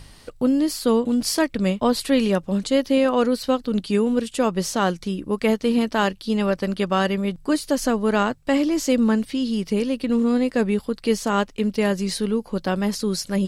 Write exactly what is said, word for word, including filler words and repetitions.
उन्नीस सौ उनसठ में ऑस्ट्रेलिया पहुंचे थे और उस वक्त उनकी उम्र चौबीस साल थी। वो कहते हैं तारकीन वतन के बारे में कुछ तसव्वुरात पहले से मनफी ही थे, लेकिन उन्होंने कभी खुद के साथ इम्तियाजी सुलूक होता महसूस नहीं